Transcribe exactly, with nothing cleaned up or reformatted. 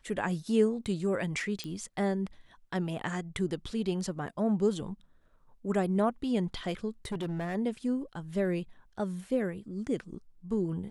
should I yield to your entreaties, and, I may add, to the pleadings of my own bosom, would I not be entitled to demand of you a very, a very little boon